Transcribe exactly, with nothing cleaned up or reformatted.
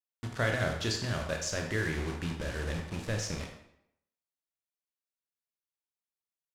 He cried out just now that Siberia would be better than confessing it.